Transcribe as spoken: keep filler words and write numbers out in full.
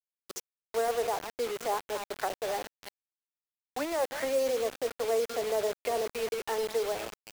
wherever that student's at, Mister President. We are creating a situation that is going to be the undoing